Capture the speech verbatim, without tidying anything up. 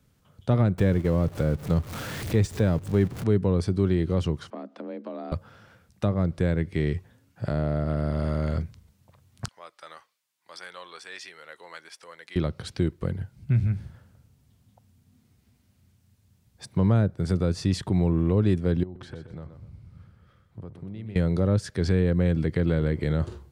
tagantjärgi vaata, et noh, kes teab, võib, võib-olla see tuli kasuks vaata, võib-olla tagantjärgi äh, vaata noh, ma sain olla see esimene Comedy Estonia kiilakas tüüp on ju. Mm-hmm. Sest ma mäletan seda, et siis kui mul olid veel juuksed, noh, vaat mu nimi on ka raske see ja meelde kellelegi, noh,